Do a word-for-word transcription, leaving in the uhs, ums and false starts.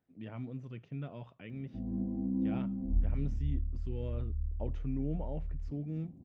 Wir haben unsere Kinder auch eigentlich ja, wir haben sie so autonom aufgezogen,